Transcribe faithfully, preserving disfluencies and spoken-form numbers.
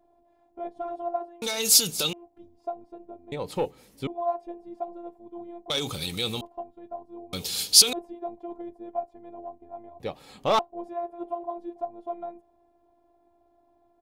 应该是等没有错，只不过它前期上升的幅度，因为怪物可能也没有那么痛，所以导致我们升激动就可以直接把前面的网给它秒掉。好了，我现在这个状况其实涨得算蛮。